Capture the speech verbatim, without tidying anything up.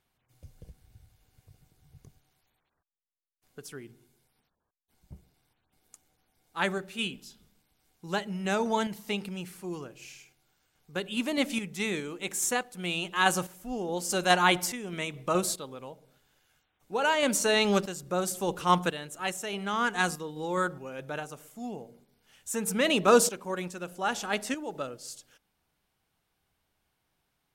Let's read. I repeat, let no one think me foolish. But even if you do, accept me as a fool so that I too may boast a little. What I am saying with this boastful confidence, I say not as the Lord would, but as a fool. Since many boast according to the flesh, I too will boast.